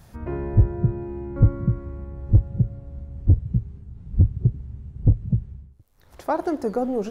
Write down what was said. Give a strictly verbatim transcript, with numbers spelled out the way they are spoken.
W czwartym tygodniu